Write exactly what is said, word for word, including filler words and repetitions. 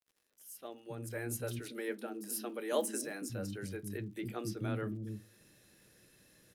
someone's ancestors may have done to somebody else's ancestors. It, it becomes a matter of